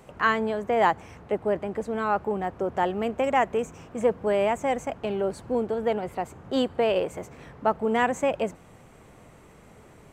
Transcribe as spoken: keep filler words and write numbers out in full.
años de edad. Recuerden que es una vacuna totalmente gratis y se puede hacerse en los puntos de nuestras I P S. Vacunarse es